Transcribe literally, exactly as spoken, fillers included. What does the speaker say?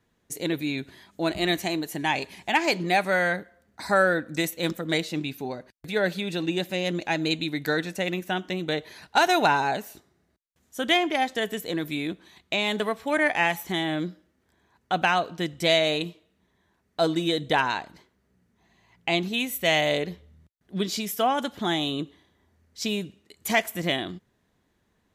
this interview on Entertainment Tonight, and I had never heard this information before. If you're a huge Aaliyah fan, I may be regurgitating something, but otherwise. So Dame Dash does this interview, and the reporter asked him about the day Aaliyah died. And he said when she saw the plane, she texted him,